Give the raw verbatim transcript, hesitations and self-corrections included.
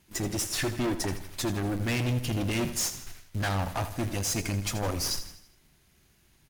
to distribute it to the remaining candidates now after their second choice.